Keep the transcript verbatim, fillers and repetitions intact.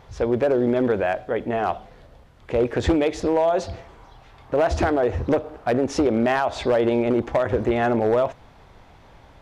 So we better remember that right now, okay? Because who makes the laws? The last time I looked, I didn't see a mouse writing any part of the animal welfare.